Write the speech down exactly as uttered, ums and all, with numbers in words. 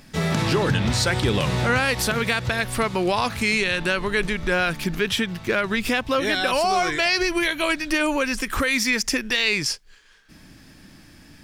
Jordan Seculo. All right, so we got back from Milwaukee, and uh, we're going to do uh, convention uh, recap, Logan. Yeah, or maybe we are going to do what is the craziest ten days